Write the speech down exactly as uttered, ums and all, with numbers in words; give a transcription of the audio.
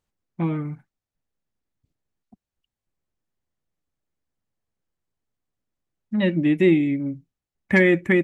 Ừ. Nên thế thì thuê thuê